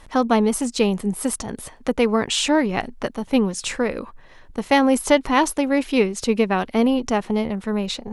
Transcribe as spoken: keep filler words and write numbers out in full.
held by Missus Jane's insistence that they weren't sure yet that the thing was true. The family steadfastly refused to give out any definite information.